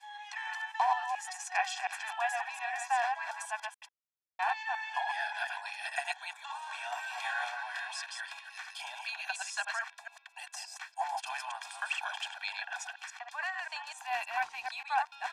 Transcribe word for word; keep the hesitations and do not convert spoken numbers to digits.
through all of these discussions, when have you noticed that with the subject? Oh, yeah, definitely. I think we've moved beyond the era where security can be a separate. It's almost always one of the first questions being asked. One of the things that I think you brought up